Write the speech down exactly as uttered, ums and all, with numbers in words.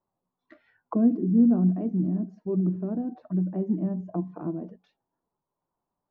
Gold, Silber und Eisenerz wurden gefördert und das Eisenerz auch verarbeitet.